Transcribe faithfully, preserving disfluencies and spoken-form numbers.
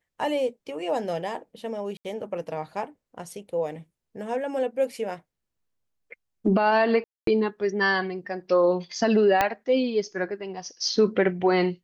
Ale, te voy a abandonar, ya me voy yendo para trabajar, así que bueno, nos hablamos la próxima. Vale, Karina, pues nada, me encantó saludarte y espero que tengas súper buen